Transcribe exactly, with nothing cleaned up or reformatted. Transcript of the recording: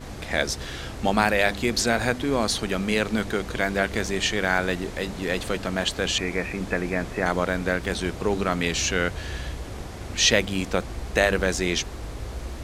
Ma már elképzelhető az, hogy a mérnökök rendelkezésére áll egy, egy, egyfajta mesterséges intelligenciával rendelkező program, és segít a tervezés